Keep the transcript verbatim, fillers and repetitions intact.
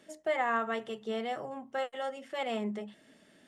esperaba y que quiere un pelo diferente,